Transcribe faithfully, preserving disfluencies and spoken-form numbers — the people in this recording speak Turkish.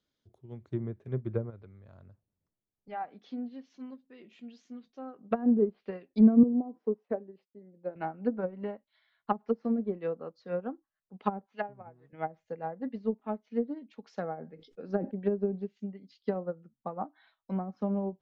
Okulun kıymetini bilemedim yani. Ya, ikinci sınıf ve üçüncü sınıfta ben de, işte, inanılmaz sosyalleştiğim bir dönemdi. Böyle, hafta sonu geliyordu atıyorum. Bu partiler Hı vardı hı. üniversitelerde. Biz o partileri çok severdik. Özellikle biraz öncesinde içki alırdık falan. Ondan sonra o